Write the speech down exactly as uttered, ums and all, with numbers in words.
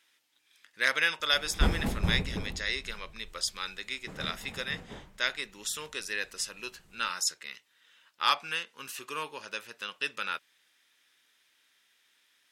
رہبر انقلاب اسلامی نے فرمایا کہ ہمیں چاہیے کہ ہم اپنی پسماندگی کی تلافی کریں تاکہ دوسروں کے زیر تسلط نہ آ سکیں۔ آپ نے ان فکروں کو ہدف تنقید بنا